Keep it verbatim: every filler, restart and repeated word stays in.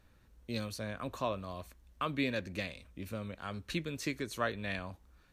You know what I'm saying? I'm calling off. I'm being at the game. You feel me? I'm peeping tickets right now.